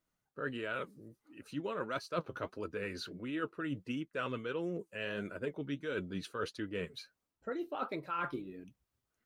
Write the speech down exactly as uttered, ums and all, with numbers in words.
Bergie, if you want to rest up a couple of days, we are pretty deep down the middle, and I think we'll be good these first two games. Pretty fucking cocky, dude.